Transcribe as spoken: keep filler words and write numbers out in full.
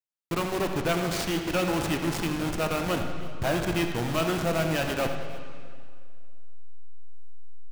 그러므로 그 당시 이런 옷을 입을 수 있는 사람은 단순히 돈 많은 사람이 아니라